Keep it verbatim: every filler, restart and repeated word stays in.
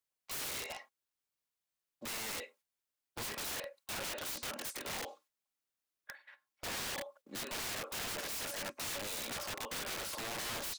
で、おせっかいアルバイトしてたんですけど、その、自己紹介した先輩に、まあ、そういうことを相談し